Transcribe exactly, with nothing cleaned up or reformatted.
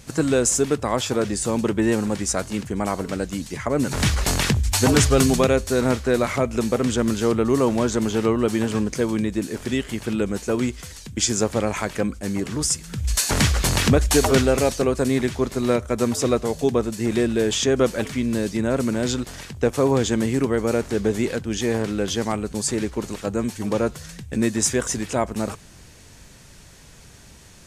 السبت عشرة ديسمبر بداية من ماضي ساعتين في ملعب الملدي بحمامة. بالنسبة للمباراة نهار الأحد المبرمجة من الجولة الأولى ومواجهة من الجولة الأولى بين نجم المتلاوي والنادي الإفريقي في المتلاوي باش يظفر الحكم أمير لوسيف. مكتب الرابطة الوطنية لكرة القدم سلط عقوبة ضد هلال الشباب ألفين دينار من أجل تفوه جماهيره بعبارات بذيئة تجاه الجامعة التونسية لكرة القدم في مباراة النادي الصفاقسي اللي تلعبت نهار